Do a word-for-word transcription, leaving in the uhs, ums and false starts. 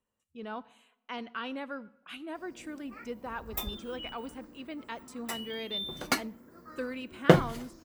you know? And I never, I never truly did that with Me Too. Like I always had, even at two hundred and, and thirty pounds,